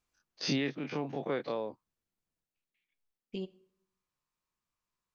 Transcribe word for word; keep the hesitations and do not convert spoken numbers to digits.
Sí, escucho un poco de todo. Sí.